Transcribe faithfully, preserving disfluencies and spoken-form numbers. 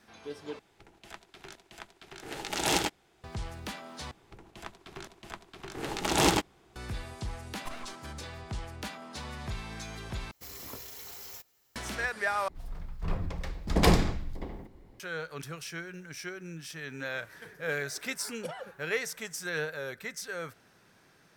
Werden wir aber und hör schön, schön, schön äh, Skizzen, Reskizze, äh, Kids, äh,